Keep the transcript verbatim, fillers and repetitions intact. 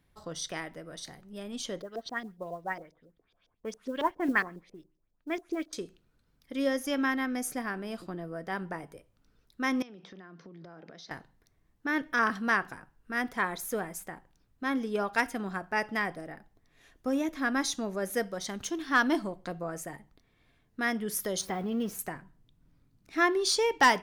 خوش کرده باشن، یعنی شده باشن باورتون به صورت منفی. مثل چی؟ ریاضی منم مثل همه خانوادم بده. من نمیتونم پولدار باشم. من احمقم. من ترسو هستم. من لیاقت محبت ندارم. باید همش مواظب باشم چون همه حق بازن. من دوست داشتنی نیستم. همیشه بد